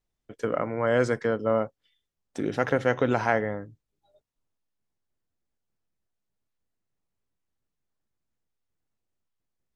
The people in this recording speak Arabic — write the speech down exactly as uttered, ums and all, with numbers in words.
بتبقى مميزة كده، اللي هو تبقي فاكرة فيها كل حاجة يعني.